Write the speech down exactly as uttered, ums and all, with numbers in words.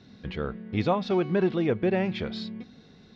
He's also admittedly a bit anxious.